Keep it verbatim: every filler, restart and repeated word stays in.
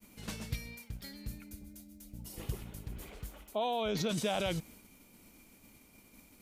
Oh, isn't that a